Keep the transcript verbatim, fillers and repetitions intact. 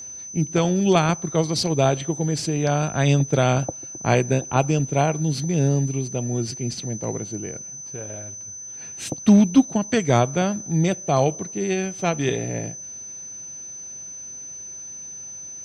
Então, lá, por causa da saudade, que eu comecei a, a entrar, a adentrar nos meandros da música instrumental brasileira. Certo. Tudo com a pegada metal, porque, sabe, é...